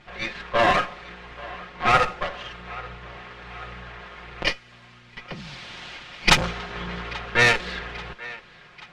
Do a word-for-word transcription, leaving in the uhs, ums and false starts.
is called Bharatvarsh.